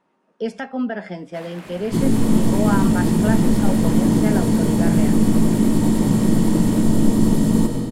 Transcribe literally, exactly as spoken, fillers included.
Esta convergencia de intereses llevó a ambas clases a oponerse a la autoridad real.